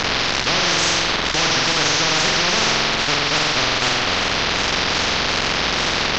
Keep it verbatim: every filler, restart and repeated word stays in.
Pode começar a reclamar.